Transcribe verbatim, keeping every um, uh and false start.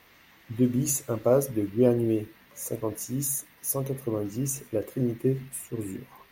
deux BIS impasse de Guernuey, cinquante-six, cent quatre-vingt-dix La Trinité-sur-Zur